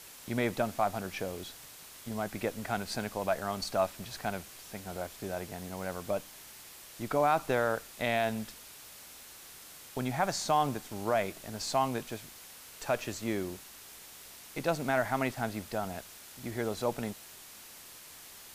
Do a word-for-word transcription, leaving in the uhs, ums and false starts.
you may have done five hundred shows. You might be getting kind of cynical about your own stuff and just kind of think, no, do I have to do that again, you know, whatever. But you go out there, and when you have a song that's right and a song that just touches you, it doesn't matter how many times you've done it. You hear those opening